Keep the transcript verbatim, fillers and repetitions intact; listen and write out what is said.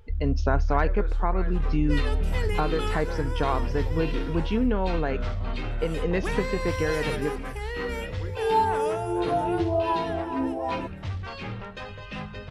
and stuff, so I could probably do other types of jobs. Like, would would you know, like, in in this specific area that you're...